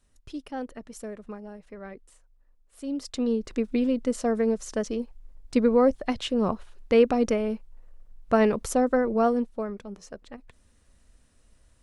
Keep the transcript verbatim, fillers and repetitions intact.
Piquant episode of my life, he writes. Seems to me to be really deserving of study, to be worth etching off, day by day, by an observer well informed on the subject.